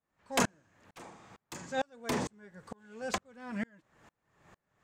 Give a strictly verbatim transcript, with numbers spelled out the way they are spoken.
corner. There's other ways to make a corner. Let's go down here and